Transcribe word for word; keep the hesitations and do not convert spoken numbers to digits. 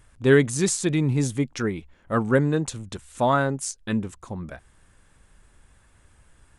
There existed in his victory a remnant of defiance and of combat.